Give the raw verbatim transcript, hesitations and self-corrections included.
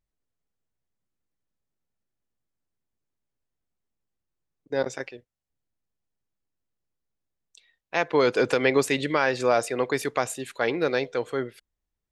Não, saquei. É, pô, eu, eu também gostei demais de lá, assim, eu não conheci o Pacífico ainda, né? Então foi